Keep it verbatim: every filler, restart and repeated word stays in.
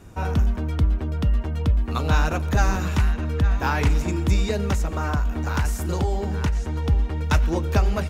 Mangarap ka, dahil hindi yan masama. Taas noo, at huwag kang